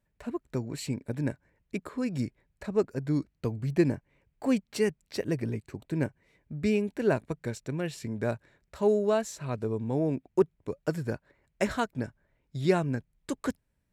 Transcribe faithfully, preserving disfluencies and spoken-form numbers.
ꯊꯕꯛ ꯇꯧꯕꯁꯤꯡ ꯑꯗꯨꯅ ꯑꯩꯈꯣꯏꯒꯤ ꯊꯕꯛ ꯑꯗꯨ ꯇꯧꯕꯤꯗꯅ ꯀꯣꯏꯆꯠ-ꯆꯠꯂꯒ ꯂꯩꯊꯣꯛꯇꯨꯅ ꯕꯦꯡꯛꯇ ꯂꯥꯛꯄ ꯀꯁꯇꯃꯔꯁꯤꯡꯗ ꯊꯧ-ꯋꯥ ꯁꯥꯗꯕ ꯃꯑꯣꯡ ꯎꯠꯄ ꯑꯗꯨꯗ ꯑꯩꯍꯥꯛꯅ ꯌꯥꯝꯅ ꯇꯨꯀꯠ